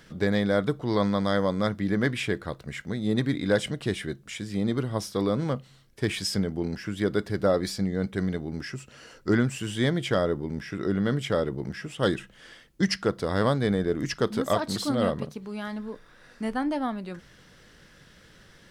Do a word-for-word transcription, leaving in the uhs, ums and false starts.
Deneylerde kullanılan hayvanlar bilime bir şey katmış mı? Yeni bir ilaç mı keşfetmişiz? Yeni bir hastalığın mı teşhisini bulmuşuz ya da tedavisini, yöntemini bulmuşuz? Ölümsüzlüğe mi çare bulmuşuz? Ölüme mi çare bulmuşuz? Hayır. Üç katı, hayvan deneyleri üç katı artmasına rağmen. Nasıl açıklanıyor peki bu? Yani bu neden devam ediyor?